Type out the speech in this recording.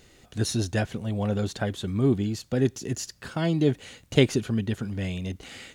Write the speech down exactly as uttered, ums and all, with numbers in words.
This is definitely one of those types of movies, but it's it's kind of takes it from a different vein. It